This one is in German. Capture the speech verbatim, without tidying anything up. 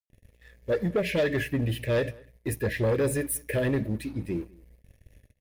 Bei Überschallgeschwindigkeit ist der Schleudersitz keine gute Idee.